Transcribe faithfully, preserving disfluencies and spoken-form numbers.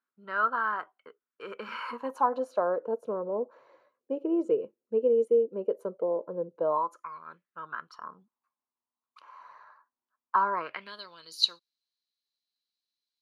Know that i- if it's hard to start, that's normal. Make it easy. Make it easy, make it simple, and then build on momentum. All right, another one is to